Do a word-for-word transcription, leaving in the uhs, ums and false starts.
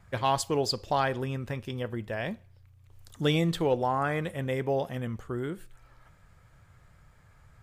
Hospitals apply lean thinking every day. Lean to align, enable, and improve.